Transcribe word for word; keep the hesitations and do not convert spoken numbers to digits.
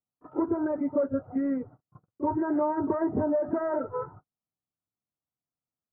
कुचलने की कोशिश की। तुमने नॉन बॉयज से लेकर